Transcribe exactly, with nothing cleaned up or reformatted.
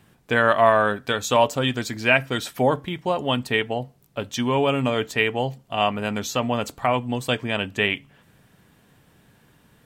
There are there. So I'll tell you, there's exactly there's four people at one table, a duo at another table, um, and then there's someone that's probably most likely on a date.